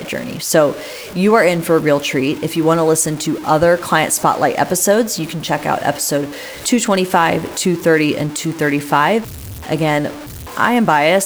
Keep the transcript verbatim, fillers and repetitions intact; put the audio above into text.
journey. So you are in for a real treat. If you want to listen to other Client Spotlight episodes, you can check out episode two twenty-five, two thirty, and two thirty-five. Again, I am biased.